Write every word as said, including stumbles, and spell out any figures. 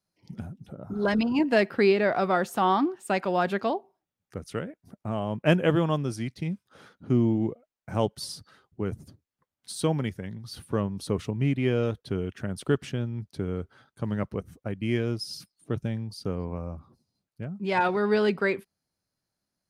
And, uh, Lemmy, the creator of our song, Psychological. That's right. Um, and everyone on the Z team who helps with so many things, from social media to transcription to coming up with ideas for things. So, uh, yeah. Yeah, we're really grateful